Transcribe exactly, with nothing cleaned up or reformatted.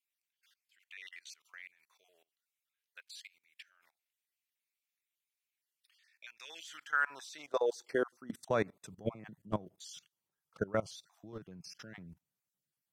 through days of rain and cold that seem eternal. And those who turn the seagull's carefree flight to buoyant notes, caress wood and string,